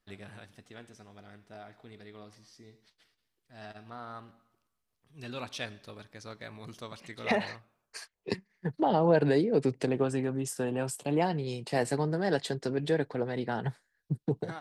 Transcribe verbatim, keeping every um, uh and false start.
effettivamente sono veramente alcuni pericolosi, sì. Eh, ma nel loro accento, perché so che è molto particolare, no? Ma guarda, io tutte le cose che ho visto degli australiani, cioè, secondo me l'accento peggiore è quello americano.